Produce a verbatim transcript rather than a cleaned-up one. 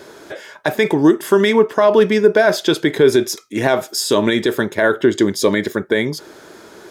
I think Root for me would probably be the best, just because it's you have so many different characters doing so many different things.